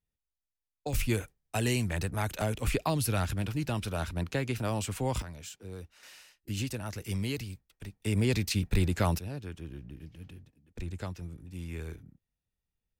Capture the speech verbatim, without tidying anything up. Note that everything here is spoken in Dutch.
of je alleen bent. Het maakt uit of je ambtsdrager bent of niet ambtsdrager bent. Kijk even naar onze voorgangers. Uh, je ziet een aantal emeriti, emeriti-predikanten. Hè? De, de, de, de, de, de predikanten die uh,